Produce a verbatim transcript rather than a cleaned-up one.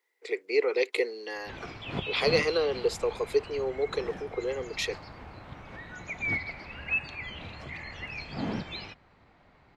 بشكل كبير، ولكن الحاجة هنا اللي استوقفتني وممكن نكون كلنا متشا